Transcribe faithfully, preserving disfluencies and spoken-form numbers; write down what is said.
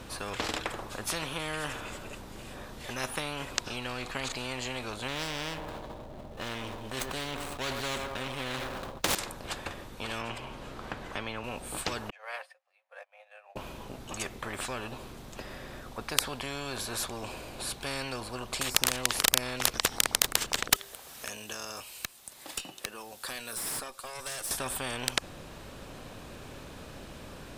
So it's in here, and that thing, you know, you crank the engine, it goes, and this thing floods up in here. You know, I mean, it won't flood drastically, but I mean, it'll get pretty flooded. What this will do is this will spin, those little teeth in there will spin, and uh, it'll kind of suck all that stuff in.